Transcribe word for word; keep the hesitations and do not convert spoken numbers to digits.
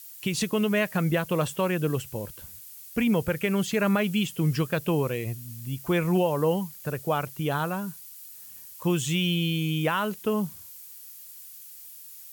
che secondo me ha cambiato la storia dello sport. Primo, perché non si era mai visto un giocatore di quel ruolo, tre quarti ala, così alto,